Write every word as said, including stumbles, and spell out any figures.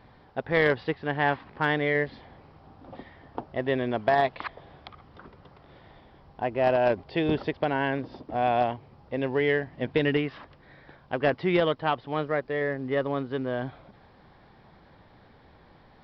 a pair of six and a half Pioneers, and then in the back I got uh, two six by nines uh, in the rear, Infinities. I've got two yellow tops, one's right there and the other one's in the